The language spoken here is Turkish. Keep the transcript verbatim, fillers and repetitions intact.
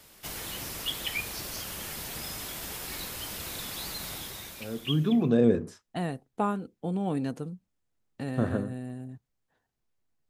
E, duydum bunu, evet. Evet, ben onu oynadım. Hı hı. Ee,